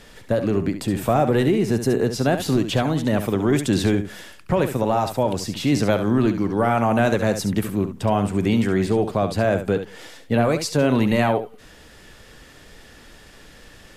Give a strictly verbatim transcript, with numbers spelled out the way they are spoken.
that little bit too far. But it is. It's a, it's an absolute challenge now for the Roosters, who probably for the last five or six years have had a really good run. I know they've had some difficult times with injuries. All clubs have. But, you know, externally now...